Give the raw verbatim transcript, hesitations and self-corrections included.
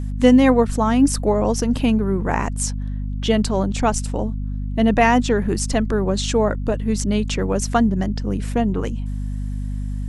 Then there were flying squirrels and kangaroo rats, gentle and trustful, and a badger whose temper was short but whose nature was fundamentally friendly.